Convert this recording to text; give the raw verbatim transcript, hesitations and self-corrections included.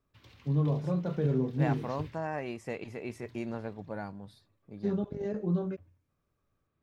Uno lo afronta, pero lo Se mide, ¿sí? afronta y, se, y, se, y, se- y nos recuperamos. Y Sí, ya. uno mide, uno mide